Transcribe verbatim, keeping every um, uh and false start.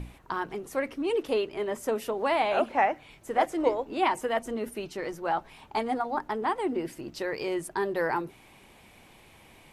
um, and sort of communicate in a social way. Okay. So that's, that's a cool. New, yeah, so that's a new feature as well. And then a, another new feature is under um,